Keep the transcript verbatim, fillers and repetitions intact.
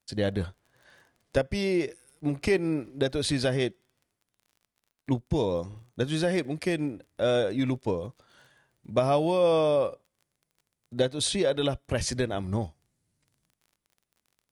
sedia ada. Tapi mungkin Datuk Seri Zahid lupa. Datuk Seri Zahid mungkin uh, you lupa bahawa Datuk Seri adalah Presiden U M N O.